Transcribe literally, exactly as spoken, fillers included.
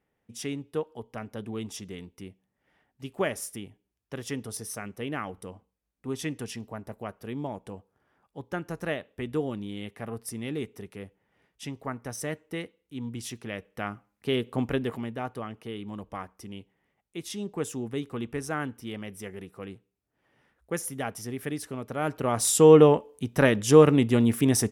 centottantadue incidenti. Di questi trecentosessanta in auto, duecentocinquantaquattro in moto, ottantatré pedoni e carrozzine elettriche, cinquantasette in bicicletta, che comprende come dato anche i monopattini, e cinque su veicoli pesanti e mezzi agricoli. Questi dati si riferiscono tra l'altro a solo i tre giorni di ogni fine settimana